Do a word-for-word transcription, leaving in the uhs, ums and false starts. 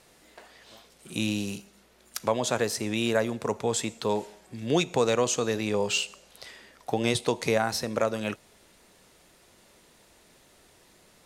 Y vamos a recibir, hay un propósito muy poderoso de Dios con esto que ha sembrado en el